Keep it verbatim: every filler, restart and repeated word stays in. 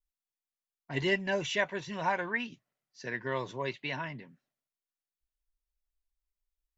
"I didn't know shepherds knew how to read," said a girl's voice behind him.